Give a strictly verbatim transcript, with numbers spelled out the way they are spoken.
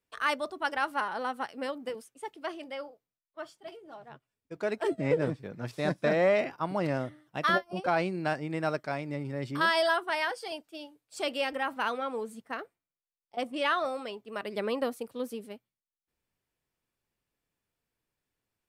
Aí botou pra gravar. Ela vai... Meu Deus, isso aqui vai render umas três horas. Eu quero que entenda, filho. Nós temos até amanhã. Aí tem um caindo e nem nada caindo, nem energia. Aí lá vai a gente. Cheguei a gravar uma música. É Virar Homem, de Marília Mendonça, inclusive.